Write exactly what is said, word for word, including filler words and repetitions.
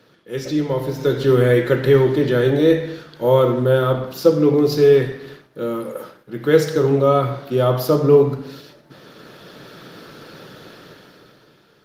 SDM office तक जो है इकट्ठे होके जाएंगे और मैं आप सब लोगों से रिक्वेस्ट करूंगा कि आप सब लोग